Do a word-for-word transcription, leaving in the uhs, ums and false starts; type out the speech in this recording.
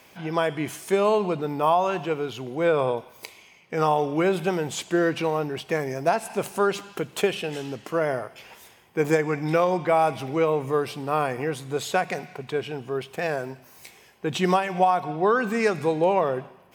you might be filled with the knowledge of his will in all wisdom and spiritual understanding. And that's the first petition in the prayer, that they would know God's will, verse nine. Here's the second petition, verse ten, that you might walk worthy of the Lord,